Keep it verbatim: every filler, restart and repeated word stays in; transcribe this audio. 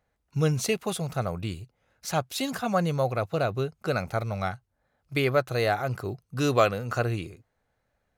मोनसे फसंथानाव दि साबसिन खामानि मावग्राफोराबो गोनांथार नङा, बे बाथ्राया आंखौ गोबानो ओंखारहोयो।